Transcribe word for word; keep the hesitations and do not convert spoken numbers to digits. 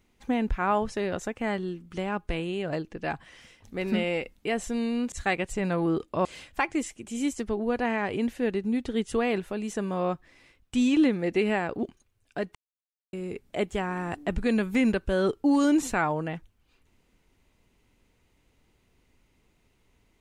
med en pause, og så kan jeg lære at bage og alt det der. Men hmm. øh, jeg sådan trækker tænder ud. Og faktisk de sidste par uger, der har jeg indført et nyt ritual for ligesom at deale med det her. Og øh, at jeg er begyndt at vinterbade uden sauna.